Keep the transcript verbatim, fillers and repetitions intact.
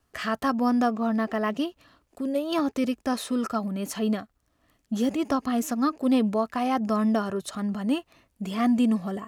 खाता बन्द गर्नाका लागि कुनै अतिरिक्त शुल्क हुने छैन। यदि तपाईँसँग कुनै बकाया दण्डहरू छन् भने ध्यान दिनुहोला।